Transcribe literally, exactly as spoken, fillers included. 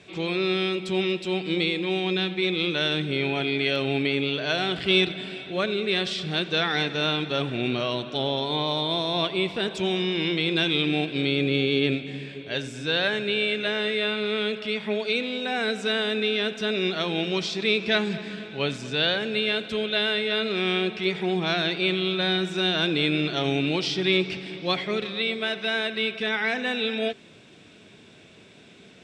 كنتم تؤمنون بالله واليوم الآخر وليشهد عذابهما طائفة من المؤمنين الزاني لا ينكح إلا زانية أو مشركة والزانية لا ينكحها إلا زان أو مشرك وحرم ذلك على المؤمنين